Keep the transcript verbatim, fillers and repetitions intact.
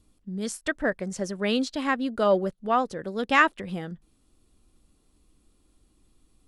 Mister Perkins has arranged to have you go with Walter to look after him."